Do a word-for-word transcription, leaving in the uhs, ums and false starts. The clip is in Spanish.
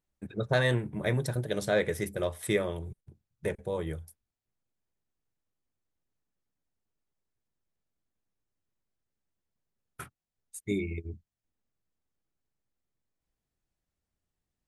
No saben, hay mucha gente que no sabe que existe la opción de pollo. Sí,